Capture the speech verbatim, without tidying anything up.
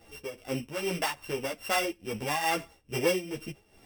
and bringing back your website, your blog, the way in which you